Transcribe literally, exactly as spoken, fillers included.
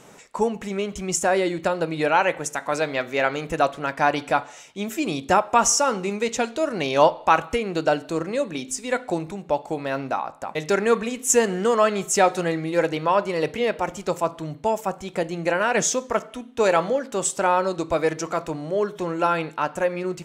Complimenti, mi stai aiutando a migliorare, questa cosa mi ha veramente dato una carica infinita. Passando invece al torneo, partendo dal torneo Blitz, vi racconto un po' com'è andata. Nel torneo Blitz non ho iniziato nel migliore dei modi, nelle prime partite ho fatto un po' fatica ad ingranare, soprattutto era molto strano dopo aver giocato molto online a tre minuti